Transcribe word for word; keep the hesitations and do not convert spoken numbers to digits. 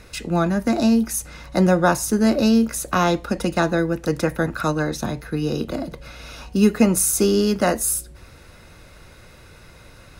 one of the eggs, and the rest of the eggs I put together with the different colors I created. You can see that's